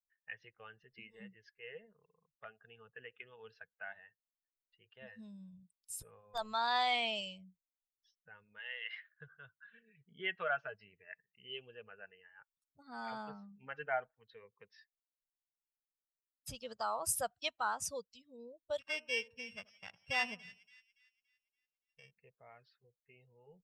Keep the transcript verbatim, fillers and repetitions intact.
ऐसी कौन सी चीज है हम्म जिसके पंख नहीं होते लेकिन वो उड़ सकता है? ठीक है। हम्म, तो समय। समय। ये थोड़ा सा अजीब है, ये मुझे मजा नहीं आया। आप कुछ हाँ मजेदार पूछो कुछ। ठीक है, बताओ। सबके पास होती हूँ पर कोई देख नहीं सकता, क्या है मैं? सबके पास होती हूँ